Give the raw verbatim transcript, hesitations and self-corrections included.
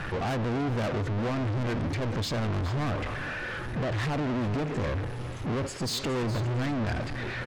Well, I believe that with one hundred ten percent of my heart. But how did we get there? What's the story behind that?